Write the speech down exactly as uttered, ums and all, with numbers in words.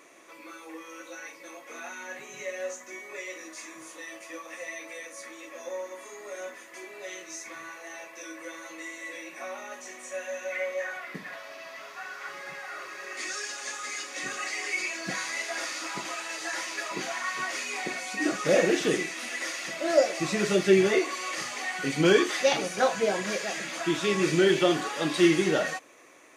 Bad, is she? Ugh. You see this on T V? These moves? That would not be on here. Do you see these moves on, on T V though?